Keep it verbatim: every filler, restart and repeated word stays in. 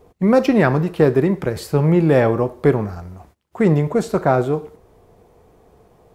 Immaginiamo di chiedere in prestito mille euro per un anno. Quindi in questo caso